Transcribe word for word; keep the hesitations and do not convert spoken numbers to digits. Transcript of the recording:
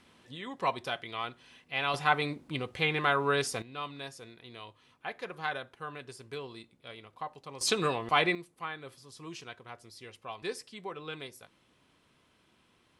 you were probably typing on, and I was having, you know, pain in my wrists and numbness, and, you know, I could have had a permanent disability, uh, you know, carpal tunnel syndrome. If I didn't find a solution, I could have had some serious problems. This keyboard eliminates that.